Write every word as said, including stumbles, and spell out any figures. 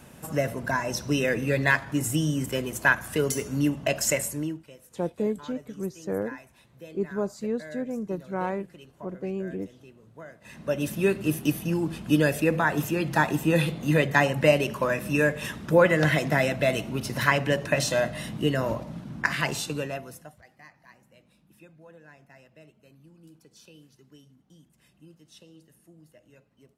level, guys, where you're not diseased and it's not filled with mu excess mucus. Strategic reserve. Things, it was used herbs, during the you know, drive for the English. But if you're, if, if you, you know, if you're, if you're, if you're, you're a diabetic, or if you're borderline diabetic, which is high blood pressure, you know, high sugar level, stuff like that, guys, then if you're borderline diabetic, then you need to change the way you eat. You need to change the foods that you're, you're